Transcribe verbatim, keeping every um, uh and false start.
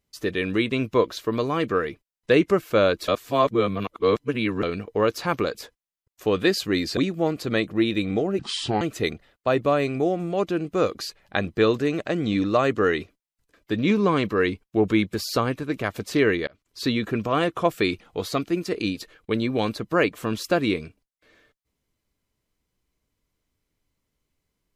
interested in reading books from a library. They prefer to have a or a tablet. For this reason, we want to make reading more exciting by buying more modern books and building a new library. The new library will be beside the cafeteria, so you can buy a coffee or something to eat when you want a break from studying.